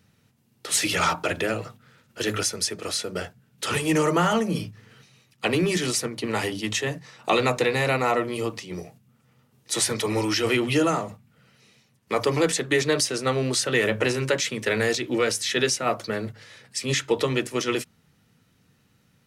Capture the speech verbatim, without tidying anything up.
To si dělá prdel. Řekl jsem si pro sebe. To není normální. A nemířil jsem tím na hejdiče, ale na trenéra národního týmu. Co jsem tomu Růžovi udělal? Na tomhle předběžném seznamu museli reprezentační trenéři uvést šedesát men, z níž potom vytvořili